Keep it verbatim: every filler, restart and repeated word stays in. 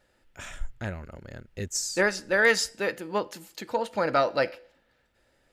I don't know, man. It's there's there is there, well to, to Cole's point about like